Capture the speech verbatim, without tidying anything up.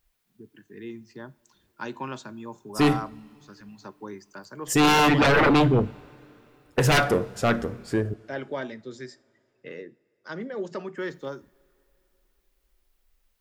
de preferencia. Ahí con los amigos jugamos, sí. hacemos apuestas. A los sí, claro, lo mismo. Exacto, exacto, sí. Tal cual, entonces, eh, a mí me gusta mucho esto.